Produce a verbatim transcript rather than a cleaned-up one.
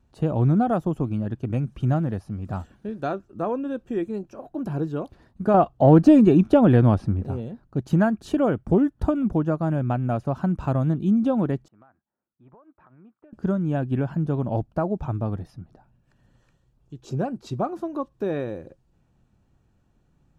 제 어느 나라 소속이냐 이렇게 맹 비난을 했습니다. 나, 나 원내대표 얘기는 조금 다르죠? 그러니까 어제 이제 입장을 내놓았습니다. 예. 그 지난 칠월 볼턴 보좌관을 만나서 한 발언은 인정을 했지만 이번 방미 때 그런 이야기를 한 적은 없다고 반박을 했습니다. 이 지난 지방선거 때